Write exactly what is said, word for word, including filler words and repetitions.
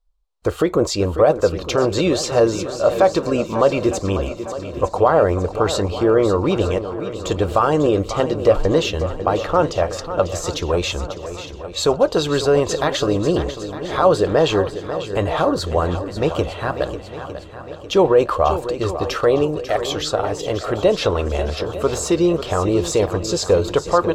The frequency and breadth of the term's use has effectively muddied its meaning, requiring the person hearing or reading it to divine the intended definition by context of the situation. So what does resilience actually mean? How is it measured? And how does one make it happen? Joe Raycroft is the Training, Exercise, and Credentialing Manager for the City and County of San Francisco's Department